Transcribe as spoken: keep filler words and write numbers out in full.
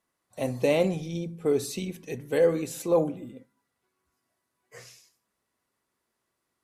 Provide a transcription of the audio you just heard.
And then he perceived it very slowly.